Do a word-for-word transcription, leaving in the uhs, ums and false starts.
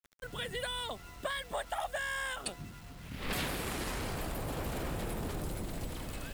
Le président! Pas le bouton vert!